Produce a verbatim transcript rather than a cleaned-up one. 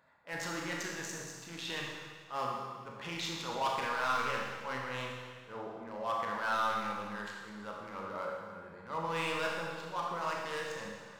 And so they get to this institution. Um, the patients are walking around, again, pouring rain. They're you know, walking around. You know, the nurse brings up, you know, uh, do they normally let them just walk around like this? And